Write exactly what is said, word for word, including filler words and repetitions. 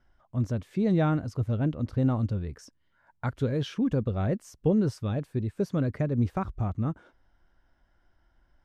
und seit vielen Jahren als Referent und Trainer unterwegs. Aktuell schult er bereits bundesweit für die Fissmann Academy Fachpartner